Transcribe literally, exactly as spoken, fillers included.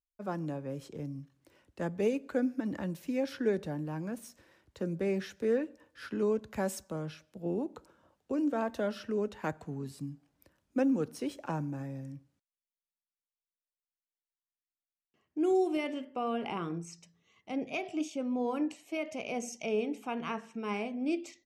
Wanderweg in. Dabei kommt man an vier Schlötern langes, zum Beispiel Schlot Kaspersbrook und Waterschlot Hackhusen. Man muss sich anmelden. Nu werdet bald ernst. En etliche Mond fährt der S eins von af Mai nicht